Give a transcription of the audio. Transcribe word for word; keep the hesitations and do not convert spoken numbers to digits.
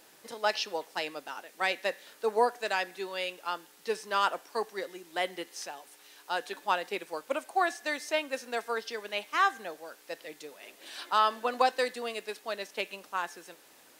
intellectual claim about it, right? That the work that I'm doing um, does not appropriately lend itself Uh, to quantitative work. But of course, they're saying this in their first year when they have no work that they're doing. Um, when what they're doing at this point is taking classes in